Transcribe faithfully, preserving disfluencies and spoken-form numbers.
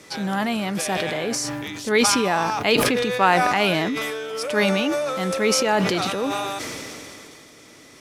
to nine a.m. Saturdays, three C R eight fifty-five a.m. streaming and three C R digital